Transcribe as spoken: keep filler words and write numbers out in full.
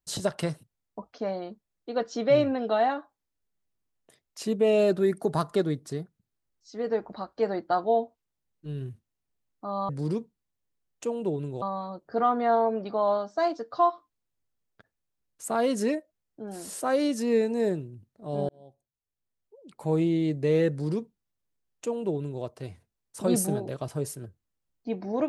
시작해. 오케이. 이거 집에 음. 있는 거야? 집에도 있고 밖에도 있지. 집에도 있고 밖에도 있다고? 음. 어, 무릎 정도 오는 거. 어, 그러면 이거 사이즈 커? 사이즈? 응, 사이즈는 응. 어 거의 내 무릎 정도 오는 것 같아. 서 네 있으면 무, 내가 서 있으면. 네 무릎